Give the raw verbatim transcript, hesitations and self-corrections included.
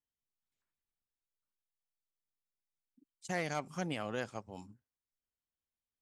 ใช่ครับข้าวเหนียวด้วยครับผม